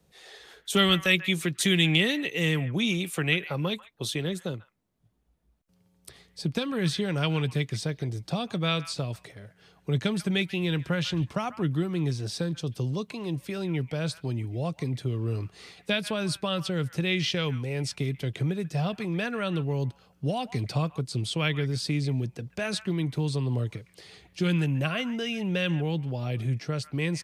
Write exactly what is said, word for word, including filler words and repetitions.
So everyone, thank you for tuning in. And we, for Nate, I'm Mike. We'll see you next time. September is here, and I want to take a second to talk about self-care. When it comes to making an impression, proper grooming is essential to looking and feeling your best when you walk into a room. That's why the sponsor of today's show, Manscaped, are committed to helping men around the world walk and talk with some swagger this season with the best grooming tools on the market. Join the nine million men worldwide who trust Manscaped